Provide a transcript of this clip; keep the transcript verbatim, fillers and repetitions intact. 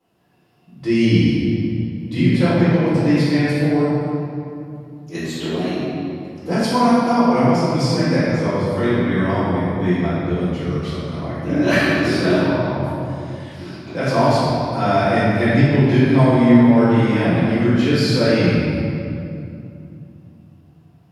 D. Do you tell people what the D stands for? It's Dwayne. That's what I thought, but I wasn't going to say that because I was afraid to be wrong. It would be like Dillinger or something like that. So, that's awesome. Uh, and, and people do call you R D M, and you were just saying